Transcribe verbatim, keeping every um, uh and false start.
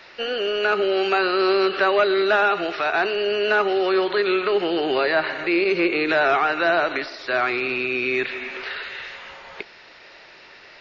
إنه من تولاه فأنه يضله ويهديه إلى عذاب السعير.